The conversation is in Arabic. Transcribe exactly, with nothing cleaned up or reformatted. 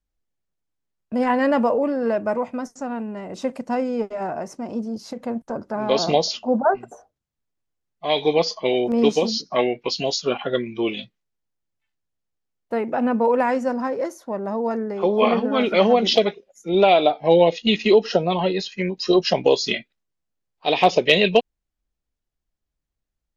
يعني انا بقول بروح مثلا شركة هاي، اسمها ايه دي الشركة اللي انت باص قلتها؟ مصر. كوباس. اه، جو باص او بلو ماشي. باص او باص مصر، حاجة من دول يعني. طيب انا بقول عايزة الهاي اس، ولا هو اللي هو كل اللي هو ال- رايح هو دهب يبقى الشبكة. هاي اس؟ لا لا، هو في في اوبشن ان انا هاي اس، في في اوبشن باص يعني، على حسب يعني الباص